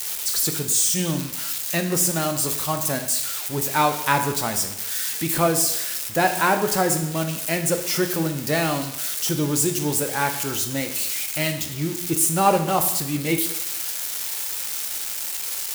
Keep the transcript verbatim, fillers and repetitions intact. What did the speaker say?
to consume endless amounts of content without advertising, because that advertising money ends up trickling down to the residuals that actors make. And you, it's not enough to be making